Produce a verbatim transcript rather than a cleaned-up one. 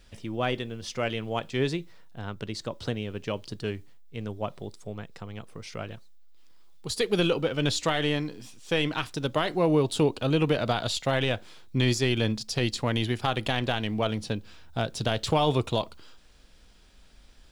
Matthew Wade in an Australian white jersey, uh, but he's got plenty of a job to do in the white ball format coming up for Australia. We'll stick with a little bit of an Australian theme after the break, where we'll talk a little bit about Australia, New Zealand T twenties. We've had a game down in Wellington uh, today, twelve o'clock.